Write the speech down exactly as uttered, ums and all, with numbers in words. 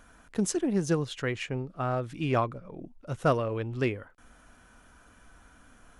Consider his illustration of Iago, Othello, and Lear.